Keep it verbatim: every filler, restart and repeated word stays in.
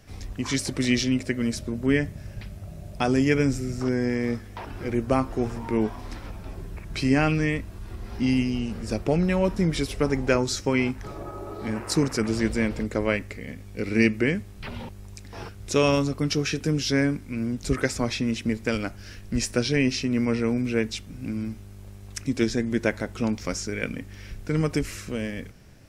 i wszyscy powiedzieli, że nikt tego nie spróbuje, ale jeden z rybaków był pijany i zapomniał o tym i przez przypadek dał swojej córce do zjedzenia ten kawałek ryby, co zakończyło się tym, że córka stała się nieśmiertelna. Nie starzeje się, nie może umrzeć i to jest jakby taka klątwa Syreny. Ten motyw